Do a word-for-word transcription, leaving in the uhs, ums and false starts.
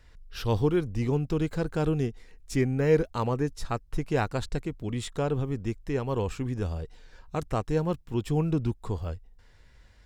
শহরের দিগন্তরেখার কারণে চেন্নাইয়ের আমাদের ছাদ থেকে আকাশটাকে পরিষ্কারভাবে দেখতে আমার অসুবিধা হয় আর তাতে আমার প্রচণ্ড দুঃখ হয়।